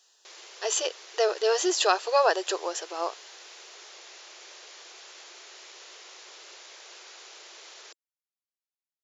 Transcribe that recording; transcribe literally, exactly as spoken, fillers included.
I said there there was this joke. I forgot what the joke was about.